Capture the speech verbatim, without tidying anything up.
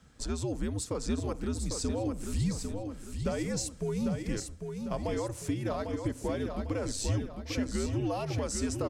resolvemos fazer uma transmissão ao vivo da Expo Inter, a maior feira agropecuária do Brasil, chegando lá numa sexta